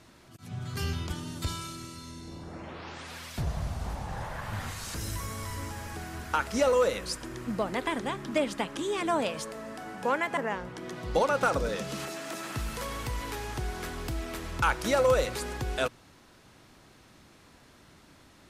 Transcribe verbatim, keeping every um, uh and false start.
Aquí a l'oest. Bona tarda des d'aquí a l'oest. Bona tarda. Bona tarda. Aquí a l'oest.